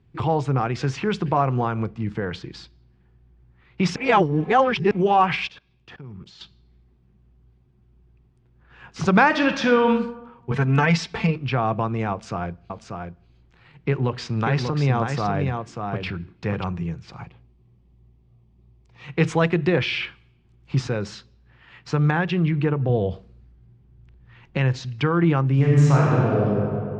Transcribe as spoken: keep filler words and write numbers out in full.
calls them out. He says, here's the bottom line with you Pharisees. He said, yeah, elders did washed tombs. So imagine a tomb with a nice paint job on the outside. Outside, it looks nice, it looks on, the nice outside, on the outside, but you're dead on the inside. It's like a dish, he says. So imagine you get a bowl, and it's dirty on the inside of the bowl,